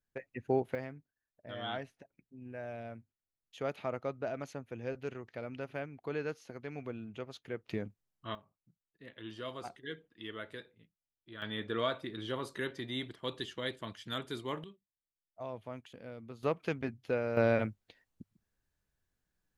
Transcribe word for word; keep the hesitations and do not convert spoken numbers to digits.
فوق، فاهم؟ آه تمام. عايز تعمل آه شوية حركات بقى مثلا في الهيدر والكلام ده، فاهم؟ كل ده تستخدمه بالجافا سكريبت يعني. اه، الجافا ع- سكريبت يبقى كده. يعني دلوقتي الجافا سكريبت دي بتحط شوية فانكشناليتيز برضو. اه فانكشن، آه بالظبط. بت آه